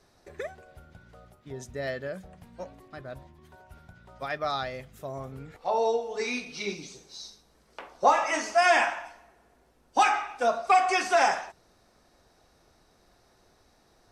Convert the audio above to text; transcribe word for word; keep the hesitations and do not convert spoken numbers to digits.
He is dead. Oh, my bad. Bye-bye, Fung. Holy Jesus. What is that? What the fuck is that?